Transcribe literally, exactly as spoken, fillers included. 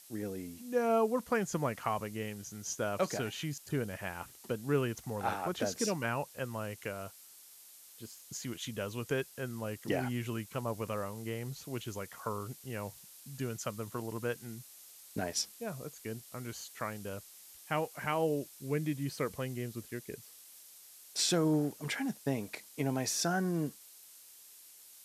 really. No, we're playing some like Hobbit games and stuff. Okay. So she's two and a half, but really it's more like ah, let's that's... just get them out and like uh, just see what she does with it. And like yeah. we usually come up with our own games, which is like her, you know, doing something for a little bit. And nice. Yeah, that's good. I'm just trying to. How how when did you start playing games with your kids? So I'm trying to think. You know, my son.